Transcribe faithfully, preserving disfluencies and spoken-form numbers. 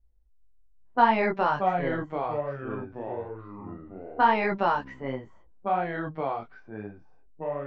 Fireboxes. Fireboxes. Fireboxes. Fireboxes.